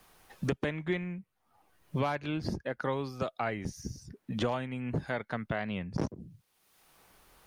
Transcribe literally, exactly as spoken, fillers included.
The penguin waddles across the ice, joining her companions.